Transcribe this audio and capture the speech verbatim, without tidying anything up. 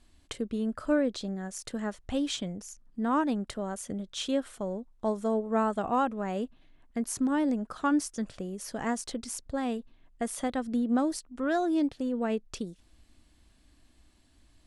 to be encouraging us to have patience, nodding to us in a cheerful, although rather odd way, and smiling constantly so as to display a set of the most brilliantly white teeth.